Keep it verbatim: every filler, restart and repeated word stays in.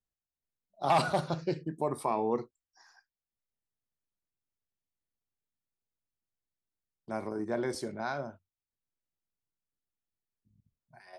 Ay, por favor, la rodilla lesionada.